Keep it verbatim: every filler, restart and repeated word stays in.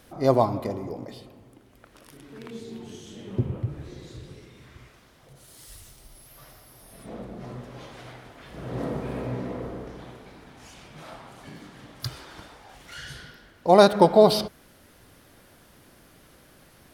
evankeliumi. Oletko koskaan